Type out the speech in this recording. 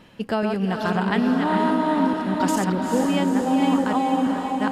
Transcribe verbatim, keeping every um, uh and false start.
Ikaw yung nakaraan mo, yung kasalukuyan mo, at